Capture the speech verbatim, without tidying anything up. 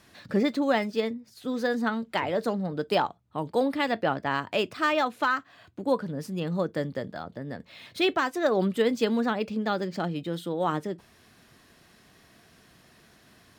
可是突然间苏贞昌改了总统的调，哦，公开的表达，哎，他要发，不过可能是年后等等的、哦、等等。所以把这个我们昨天节目上一听到这个消息就说，哇，这